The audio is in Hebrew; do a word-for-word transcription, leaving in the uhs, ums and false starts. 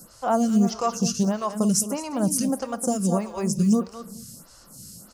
אל לנו לשכוח ששכנינו הפלסטינים מנצלים את המצב ורואים בו הזדמנות